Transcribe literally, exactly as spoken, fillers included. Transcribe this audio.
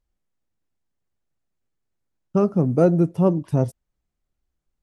Kankam ben de tam tersi